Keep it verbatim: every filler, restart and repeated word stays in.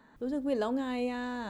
รู้สึกผิดแล้วไงอ่ะ